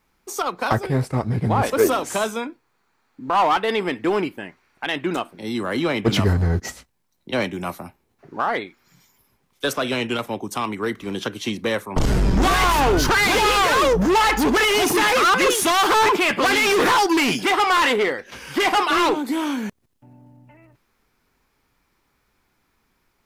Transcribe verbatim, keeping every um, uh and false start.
What's up, cousin? I can't stop making what? mistakes. What's up, cousin? Bro, I didn't even do anything. I didn't do nothing. Yeah, you right. You ain't do what nothing. What you got next? You ain't do nothing. Right. Just like you ain't do nothing when Uncle Tommy raped you in the Chuck E. Cheese bathroom. Whoa! Whoa! What? What did he say? Tommy? You saw her? I can't believe Why didn't you help me? Get him out of here. Get him out. Oh, my God.